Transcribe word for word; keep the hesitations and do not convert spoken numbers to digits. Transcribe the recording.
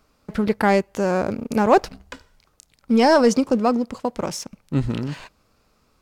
привлекает народ, у меня возникло два глупых вопроса. Угу.